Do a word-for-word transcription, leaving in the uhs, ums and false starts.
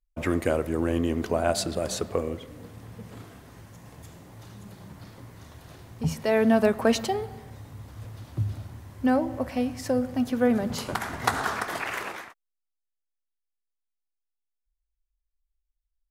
Drink out of uranium glasses, I suppose. Is there another question? No? Okay, so thank you very much.